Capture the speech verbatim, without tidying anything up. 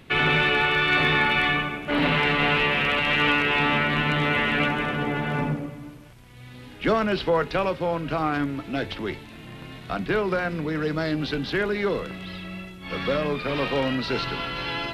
Join us for Telephone Time next week. Until then, we remain sincerely yours, the Bell Telephone System.